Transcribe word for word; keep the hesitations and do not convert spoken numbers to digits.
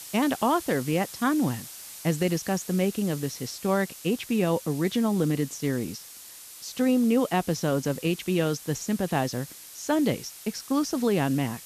and author Viet Thanh Nguyen as they discuss the making of this historic H B O original limited series. Stream new episodes of H B O's The Sympathizer Sundays exclusively on Mac.